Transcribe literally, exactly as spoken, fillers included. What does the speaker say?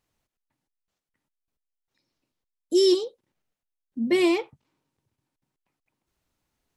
Y B,